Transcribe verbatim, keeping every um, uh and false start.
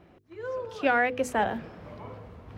Chiara Gazzetta.